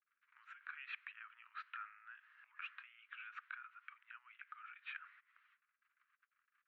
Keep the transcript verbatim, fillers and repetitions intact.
Muzyka i śpiew nieustanny, uczty i igrzyska zapełniały jego życie.